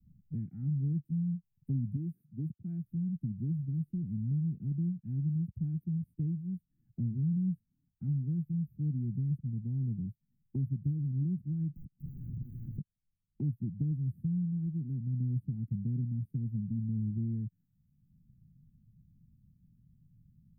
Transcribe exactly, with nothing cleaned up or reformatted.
that I'm working through this this platform, through this vessel, and many other avenues, platforms, stages, arenas. I'm working for the advancement of all of us. If it doesn't look like, if it doesn't seem like it, let me know so I can better myself and be more aware